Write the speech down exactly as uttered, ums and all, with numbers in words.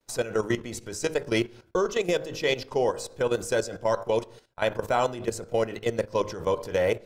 Senator Reapy specifically, urging him to change course. Pillen says in part, quote, "I am profoundly disappointed in the cloture vote today.